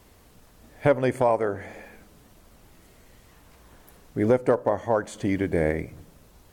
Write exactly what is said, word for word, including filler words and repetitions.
Heavenly Father, we lift up our hearts to you today.